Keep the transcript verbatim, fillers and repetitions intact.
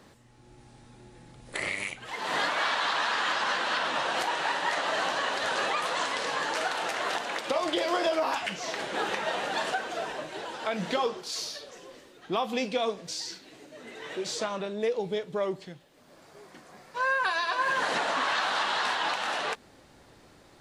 Don't get rid of that! And goats. Lovely goats that sound a little bit broken.